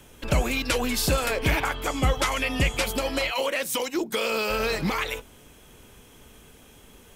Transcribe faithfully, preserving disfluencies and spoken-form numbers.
Though he know he should. I come around and niggas know me, oh, that's so you good. Molly.